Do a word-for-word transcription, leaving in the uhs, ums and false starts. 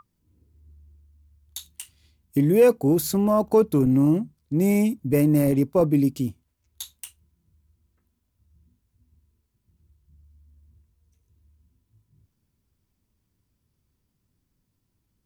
Ìlú Èkó súnmọ́ Cotonou ní Benin Rìpọ́bílíìkì.